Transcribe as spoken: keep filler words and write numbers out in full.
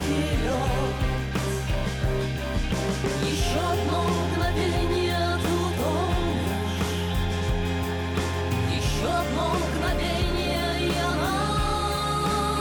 вперед. Еще одно мгновение ты утонешь, еще одно мгновение я на